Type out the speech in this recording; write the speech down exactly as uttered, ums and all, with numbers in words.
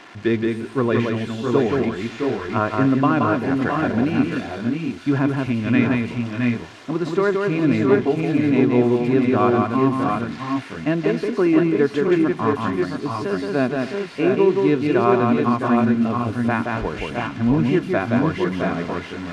big, big relational, relational story, story uh, in the Bible, Bible after Adam and Eve. You have Cain and Abel. And with the story of Cain and Abel, both Cain and Abel will give God an offering. And basically, there are two different offerings. It says that Abel gives God an offering of the fat portion. And when we hear fat portion,